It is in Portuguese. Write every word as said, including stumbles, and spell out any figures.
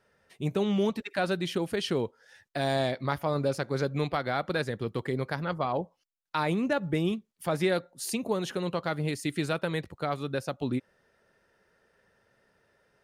Então, um monte de casa de show fechou. É, mas falando dessa coisa de não pagar, por exemplo, eu toquei no Carnaval. Ainda bem, fazia cinco anos que eu não tocava em Recife exatamente por causa dessa política.